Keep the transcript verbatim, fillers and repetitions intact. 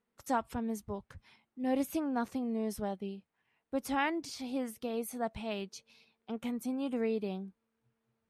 He looked up from his book, noticing nothing newsworthy, returned his gaze to the page, and continued reading.